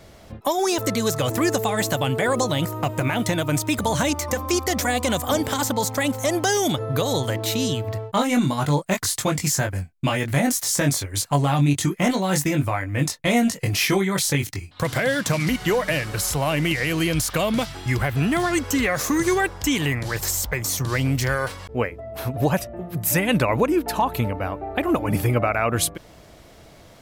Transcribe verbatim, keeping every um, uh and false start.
All we have to do is go through the forest of unbearable length, up the mountain of unspeakable height, defeat the dragon of impossible strength, and boom! Goal achieved. I am Model X twenty-seven. My advanced sensors allow me to analyze the environment and ensure your safety. Prepare to meet your end, slimy alien scum. You have no idea who you are dealing with, Space Ranger. Wait, what? Xandar, what are you talking about? I don't know anything about outer space.